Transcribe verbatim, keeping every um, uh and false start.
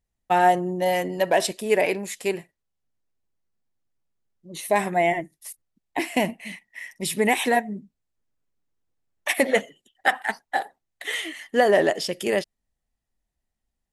فنبقى شاكيرة، ايه المشكلة؟ مش فاهمة يعني. مش بنحلم. لا لا لا لا، شاكيرا.